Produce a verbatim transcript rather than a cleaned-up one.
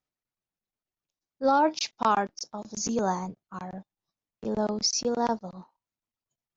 Large parts of Zeeland are below sea level.